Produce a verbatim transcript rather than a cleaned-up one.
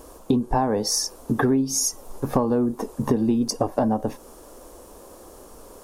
In Paris, Greece followed the lead of another